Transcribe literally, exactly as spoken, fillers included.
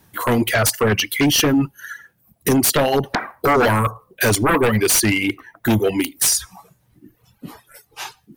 Chromecast for Education installed, or, as we're going to see, Google Meets.